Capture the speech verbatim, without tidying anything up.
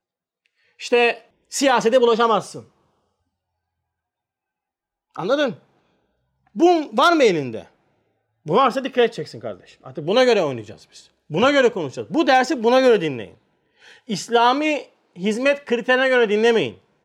İşte siyasete bulaşamazsın. Anladın? Bu var mı elinde? Bu varsa dikkat edeceksin kardeşim. Artık buna göre oynayacağız biz. Buna göre konuşacağız. Bu dersi buna göre dinleyin. İslami hizmet kriterine göre dinlemeyin.